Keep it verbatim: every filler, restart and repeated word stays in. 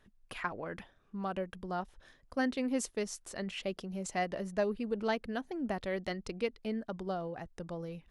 Coward, muttered Bluff, clenching his fists and shaking his head as though he would like nothing better than to get in a blow at the bully.